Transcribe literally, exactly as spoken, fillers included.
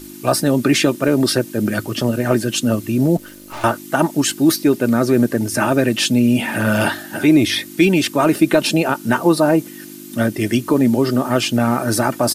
vlastne on prišiel prvému septembri ako člen realizačného tímu a tam už spustil ten, nazvieme ten záverečný uh, finish. finish kvalifikačný a naozaj uh, tie výkony možno až na zápas